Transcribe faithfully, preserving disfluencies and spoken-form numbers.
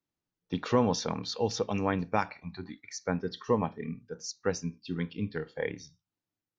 The chromosomes also unwind back into the expanded chromatin that is present during interphase.